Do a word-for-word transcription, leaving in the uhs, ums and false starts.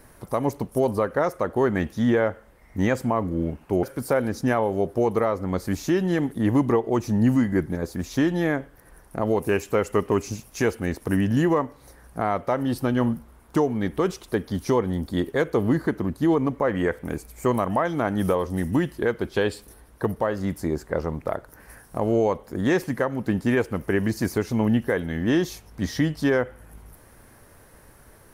Потому что под заказ такой найти я не смогу. То я специально снял его под разным освещением и выбрал очень невыгодное освещение. Вот, я считаю, что это очень честно и справедливо. Там есть на нем темные точки, такие черненькие. Это выход рутила на поверхность. Все нормально, они должны быть. Это часть композиции, скажем так. Вот. Если кому-то интересно приобрести совершенно уникальную вещь, пишите.